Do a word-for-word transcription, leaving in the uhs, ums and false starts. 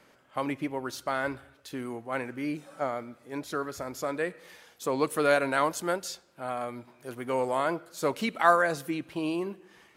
how many people respond to wanting to be um, in service on Sunday. So look for that announcement um, as we go along. So keep R S V Ping